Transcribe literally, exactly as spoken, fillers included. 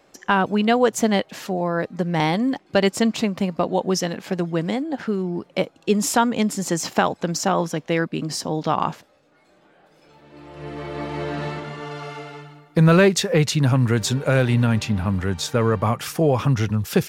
Uh, we know what's in it for the men, but it's interesting to think about what was in it for the women who, in some instances, felt themselves like they were being sold off. In the late eighteen hundreds and early nineteen hundreds, there were about four hundred fifty